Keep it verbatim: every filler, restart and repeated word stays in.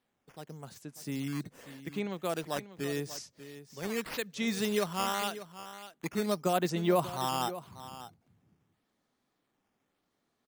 like a mustard seed. The kingdom of God is like this. When you accept Jesus in your heart, the kingdom of God is in your heart.